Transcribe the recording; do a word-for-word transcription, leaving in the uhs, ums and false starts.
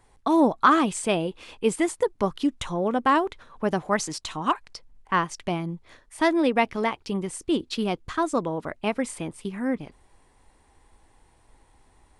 "Oh, I say, is this the book you told about, where the horses talked?" asked Ben, suddenly recollecting the speech he had puzzled over ever since he heard it.